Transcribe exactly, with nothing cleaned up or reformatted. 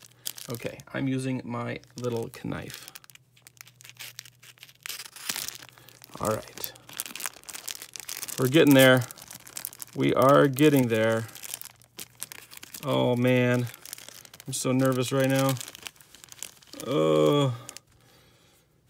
Okay, I'm using my little knife. All right. We're getting there. We are getting there. Oh man, I'm so nervous right now. Oh,